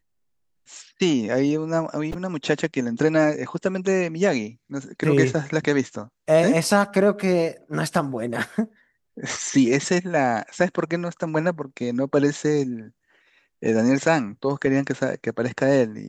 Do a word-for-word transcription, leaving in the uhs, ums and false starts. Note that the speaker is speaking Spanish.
Sí, hay una, hay una muchacha que la entrena eh, justamente Miyagi. No sé, creo que esa Sí, es la que he visto. Eh, ¿Sí? esa creo que no es tan buena. Sí, esa es la. ¿Sabes por qué no es tan buena? Porque no aparece el, el Daniel San. Todos querían que, sa- que aparezca él